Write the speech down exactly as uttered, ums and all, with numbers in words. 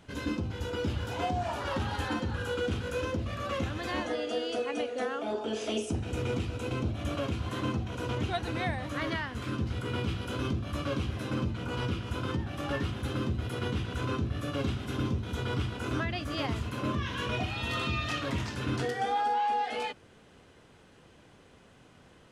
Coming out, lady. I'm a girl. Record the mirror. I know. Smart idea.